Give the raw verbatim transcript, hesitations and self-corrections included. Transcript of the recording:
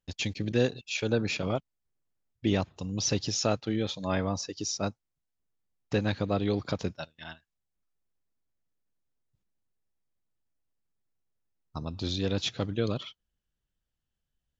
E Çünkü bir de şöyle bir şey var. Bir yattın mı sekiz saat uyuyorsun. Hayvan sekiz saat de ne kadar yol kat eder yani. Ama düz yere çıkabiliyorlar.